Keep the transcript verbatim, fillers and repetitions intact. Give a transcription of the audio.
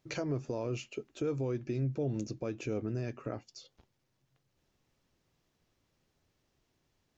Camouflaged to avoid being bombed by German aircraft.